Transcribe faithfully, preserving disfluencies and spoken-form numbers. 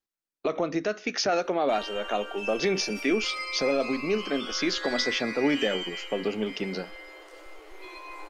La quantitat fixada com a base de càlcul dels incentius serà de vuit mil trenta-sis coma seixanta-vuit euros pel dos mil quinze.